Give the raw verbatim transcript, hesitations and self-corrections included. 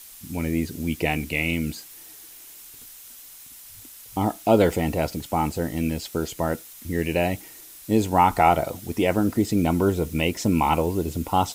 one of these weekend games. Our other fantastic sponsor in this first part here today is Rock Auto. With the ever-increasing numbers of makes and models, it is impossible